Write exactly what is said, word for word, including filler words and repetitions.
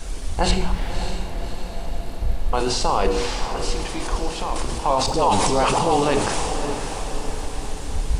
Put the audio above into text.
As you by the side, I seem to be caught up and passed on throughout the whole length.